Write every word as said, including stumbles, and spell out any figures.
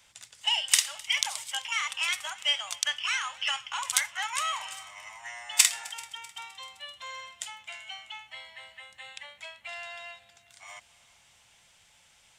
Hey, so diddle, the cat and the fiddle. The cow jumped over the moon.